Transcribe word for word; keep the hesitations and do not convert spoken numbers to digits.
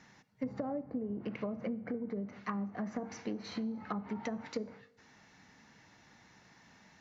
Historically, it was included as a subspecies of the tufted